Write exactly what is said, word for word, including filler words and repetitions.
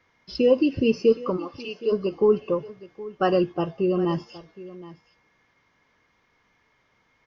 Eligió edificios como sitios de culto para el partido nazi.